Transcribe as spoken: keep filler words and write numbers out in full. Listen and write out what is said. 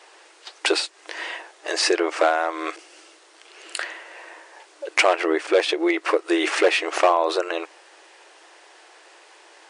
just instead of um, trying to reflesh it, we put the fleshing files and then